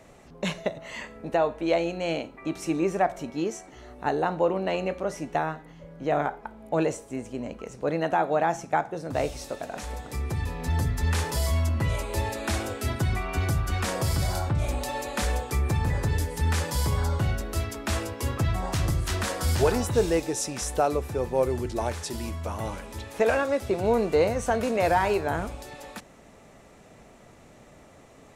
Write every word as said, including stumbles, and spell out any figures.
τα οποία είναι υψηλής ραπτικής, αλλά μπορούν να είναι προσιτά για όλες τις γυναίκες. Μπορεί να τα αγοράσει κάποιος, να τα έχει στο κατάστημα. What is the legacy Stella Theodorou would like to leave behind? Θέλω να με θυμούνται σαν την Νεράιδα